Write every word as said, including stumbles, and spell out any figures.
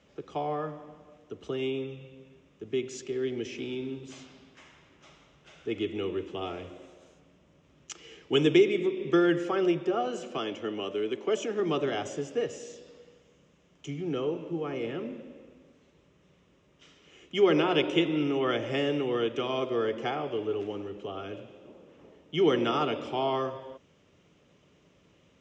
The car, the plane, the big scary machines, they give no reply. When the baby bird finally does find her mother, the question her mother asks is this: do you know who I am? You are not a kitten or a hen or a dog or a cow, the little one replied. You are not a car